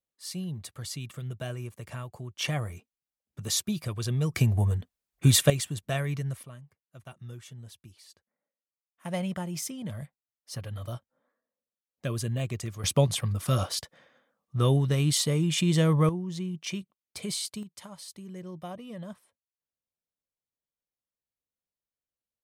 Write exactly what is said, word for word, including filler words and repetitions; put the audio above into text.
seemed to proceed from the belly of the cow called Cherry, but the speaker was a milking woman, whose face was buried in the flank of that motionless beast. "Have anybody seen her?" said another. There was a negative response from the first. "Though they say she's a rosy-cheeked, tisty-tusty little body enough."